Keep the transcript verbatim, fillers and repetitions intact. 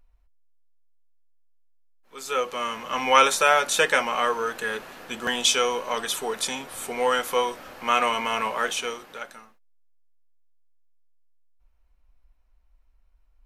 What's up? Um, I'm Wilderstyle. Check out my artwork at The Green Show, August fourteenth. For more info, mano a mano art show dot com.